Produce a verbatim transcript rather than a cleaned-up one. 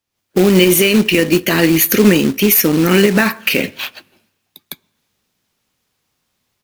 Un esempio di tali strumenti sono le bacche.